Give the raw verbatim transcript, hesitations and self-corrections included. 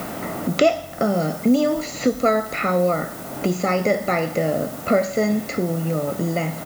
get a new superpower decided by the person to your left.